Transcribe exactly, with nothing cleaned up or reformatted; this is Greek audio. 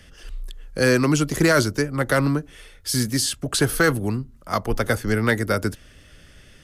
Ε, νομίζω ότι χρειάζεται να κάνουμε συζητήσεις που ξεφεύγουν από τα καθημερινά και τα τέτοια.